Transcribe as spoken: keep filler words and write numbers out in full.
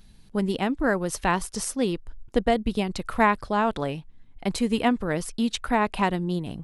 When the emperor was fast asleep, the bed began to crack loudly, and to the empress each crack had a meaning.